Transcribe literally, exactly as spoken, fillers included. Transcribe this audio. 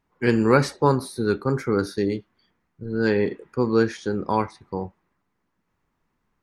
In response to the controversy, they published an article.